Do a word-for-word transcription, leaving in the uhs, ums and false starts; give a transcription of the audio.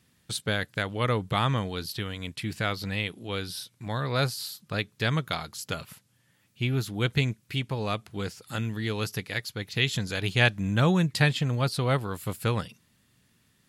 Respect that what Obama was doing in two thousand eight was more or less like demagogue stuff. He was whipping people up with unrealistic expectations that he had no intention whatsoever of fulfilling.